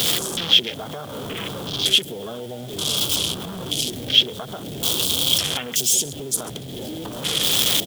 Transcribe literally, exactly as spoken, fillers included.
是给大家去过来的，是给大家，and it's as simple as that.